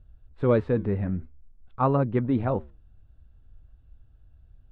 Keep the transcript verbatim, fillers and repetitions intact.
So I said to him, Allah give thee health.